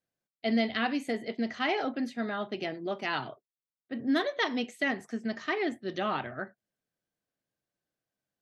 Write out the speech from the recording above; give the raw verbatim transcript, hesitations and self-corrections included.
And then Abby says, if Nakia opens her mouth again, look out. But none of that makes sense because Nakia is the daughter.